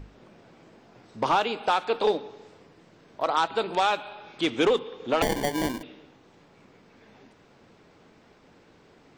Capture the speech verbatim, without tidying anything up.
बाहरी ताकतों और आतंकवाद के विरुद्ध लड़ाई लड़ने में